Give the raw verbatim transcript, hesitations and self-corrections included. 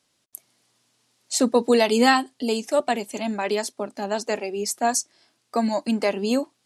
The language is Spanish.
Su popularidad le hizo aparecer en varias portadas de revistas como "Interview", "Ms.